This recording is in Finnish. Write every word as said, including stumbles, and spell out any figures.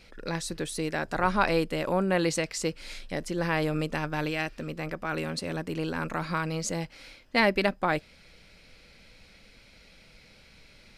lässytys siitä, että raha ei tee onnelliseksi ja että sillähän ei ole mitään väliä, että mitenkä paljon siellä tilillä on rahaa, niin se, se ei pidä paikkaa.